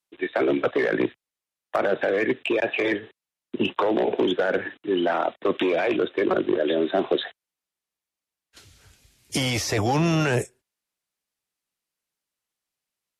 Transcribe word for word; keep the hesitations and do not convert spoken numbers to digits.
Están los materiales para saber qué hacer y cómo juzgar la propiedad y los temas de León San José. Y según